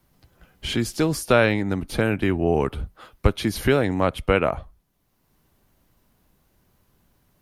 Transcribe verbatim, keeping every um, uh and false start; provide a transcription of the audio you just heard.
She's still staying in the maternity ward, but she's feeling much better.